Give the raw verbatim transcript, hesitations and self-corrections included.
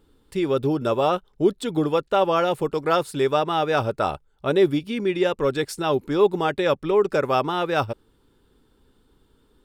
થી વધુ નવા, ઉચ્ચ ગુણવત્તાવાળા ફોટોગ્રાફ્સ લેવામાં આવ્યા હતા અને વિકિમીડિયા પ્રોજેક્ટ્સના ઉપયોગ માટે અપલોડ કરવામાં આવ્યા હતા.